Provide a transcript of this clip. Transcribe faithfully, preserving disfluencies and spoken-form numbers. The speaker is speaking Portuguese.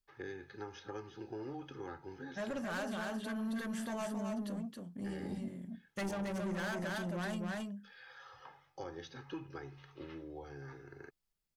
que, que não estávamos um com o outro à conversa. É verdade, já, já não temos falado muito. muito. E, é. Tens alguma novidade? Está tudo bem? Olha, está tudo bem. O, uh,